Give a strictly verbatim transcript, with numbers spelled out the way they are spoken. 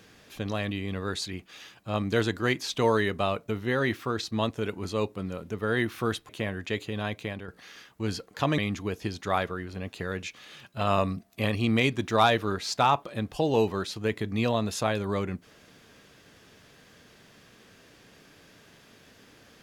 Finlandia University. Um, there's a great story about the very first month that it was open. The, the very first Nicander, J K Nicander, was coming range with his driver. He was in a carriage, um, and he made the driver stop and pull over so they could kneel on the side of the road and